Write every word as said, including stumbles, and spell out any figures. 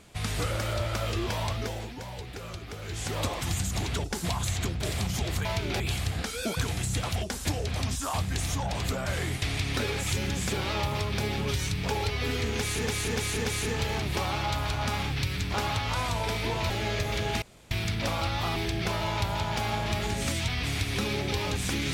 Todos escutam, mas tão poucos ouvem. O que observam, poucos absorvem. Precisamos observar algo além.